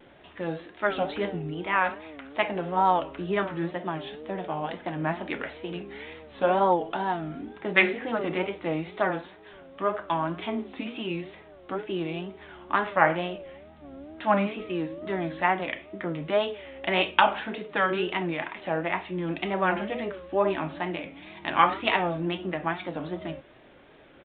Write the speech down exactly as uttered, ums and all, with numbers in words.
Because first of all, she doesn't need that. Second of all, you don't produce that much. Third of all, it's going to mess up your breastfeeding. So, um, because basically what they did is they started Brooke on ten C C's breastfeeding on Friday, twenty C C's during Saturday during the day, and they upped her to thirty on the Saturday afternoon, and they wanted her to drink forty on Sunday. And obviously I wasn't making that much because I was listening